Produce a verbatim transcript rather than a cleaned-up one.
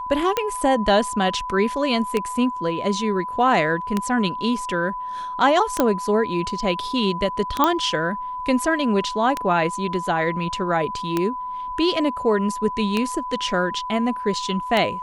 But having said thus much briefly and succinctly as you required concerning Easter, I also exhort you to take heed that the tonsure, concerning which likewise you desired me to write to you, be in accordance with the use of the Church and the Christian faith.